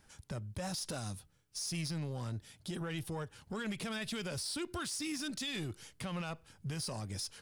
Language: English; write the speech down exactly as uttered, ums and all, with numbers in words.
the best of season one. Get ready for it. We're going to be coming at you with a super season two coming up this August.